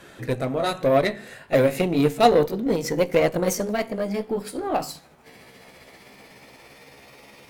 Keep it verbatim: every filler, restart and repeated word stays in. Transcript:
decretar moratória, aí o F M I falou, tudo bem, você decreta, mas você não vai ter mais recurso nosso.